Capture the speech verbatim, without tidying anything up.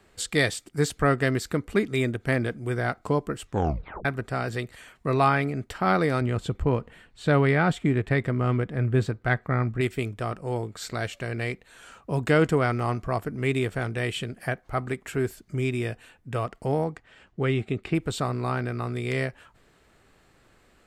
Guest. This program is completely independent without corporate advertising, relying entirely on your support. So we ask you to take a moment and visit backgroundbriefing.org slash donate or go to our nonprofit media foundation at public truth media dot org where you can keep us online and on the air.